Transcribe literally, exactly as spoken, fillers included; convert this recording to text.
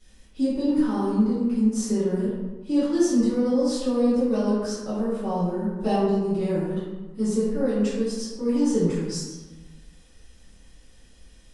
He had been kind and considerate. He had listened to her little story of the relics of her father found in the garret, as if her interests were his interests.